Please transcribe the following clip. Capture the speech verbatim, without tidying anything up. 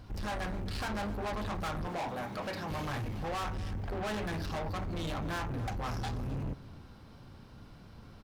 ใช่งั้นถ้างั้นกูว่าก็ทำตามเขาบอกแหละก็ไปทำมาใหม่เพราะว่ากูว่ายังไงเขาก็มีอำนาจเหนือกว่า